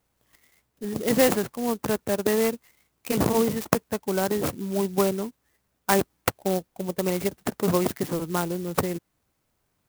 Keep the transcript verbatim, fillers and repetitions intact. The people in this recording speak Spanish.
Entonces, es eso, es como tratar de ver que el hobby es espectacular, es muy bueno. Hay como, como también hay ciertos tipos de hobbies que son malos, no sé,